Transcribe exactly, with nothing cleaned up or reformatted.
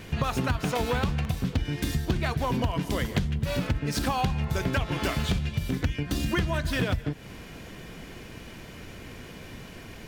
Bus stop so well. We got one more for you. It's called the Double Dutch. We want you to